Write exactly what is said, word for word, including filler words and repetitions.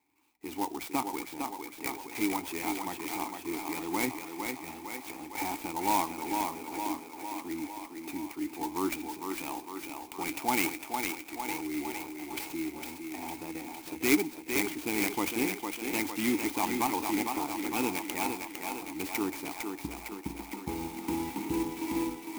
is what we're stuck with. Stuck with. Hey, once you ask Microsoft to do it the other way, the other way, the other way, and pass that along, along, along, three, two, three, four versions of Excel, twenty twenty, twenty, twenty, we receive and add that in. So David, thanks for sending that question in. Thanks to you for stopping by. We'll see you next time. Other than that, Mister Excel.